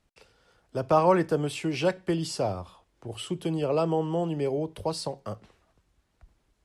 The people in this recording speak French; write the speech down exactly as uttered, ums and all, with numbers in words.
La parole est à Monsieur Jacques Pélissard, pour soutenir l'amendement numéro trois cent un.